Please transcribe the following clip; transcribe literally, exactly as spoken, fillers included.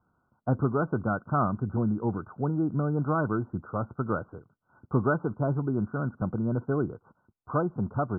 at Progressive dot com to join the over twenty-eight million drivers who trust Progressive. Progressive Casualty Insurance Company and Affiliates. Price and coverage